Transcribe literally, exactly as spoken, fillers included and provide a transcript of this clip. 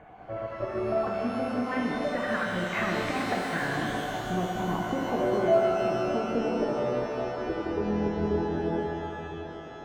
ที่มุ่งมั่นจะหาหนทางแก้ปัญหาในขณะที่ผม